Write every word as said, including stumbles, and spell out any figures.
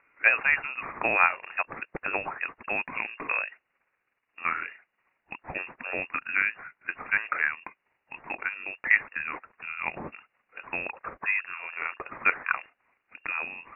在赛车的时候啊，我想是这种很多这种车哎，对，我从从这里是先开始，我做很多开始就知道，但是我自己就觉得在上，我觉得我。